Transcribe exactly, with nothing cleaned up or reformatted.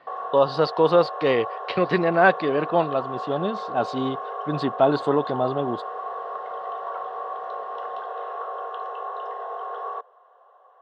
Todas esas cosas que que no tenían nada que ver con las misiones, así principales, fue lo que más me gustó.